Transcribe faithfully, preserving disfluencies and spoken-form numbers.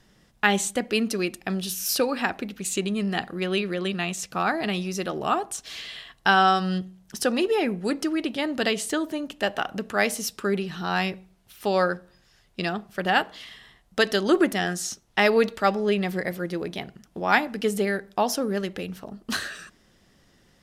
I step into it. I'm just so happy to be sitting in that really, really nice car, and I use it a lot. Um, so maybe I would do it again, but I still think that the, the price is pretty high for, you know, for that. But the Louboutins, I would probably never ever do again. Why? Because they're also really painful.